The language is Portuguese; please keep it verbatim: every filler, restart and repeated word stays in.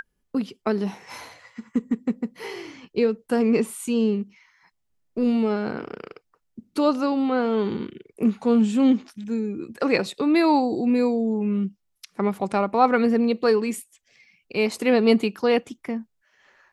Ui, olha, eu tenho assim uma toda uma um conjunto de aliás, o meu o meu está-me a faltar a palavra, mas a minha playlist é extremamente eclética.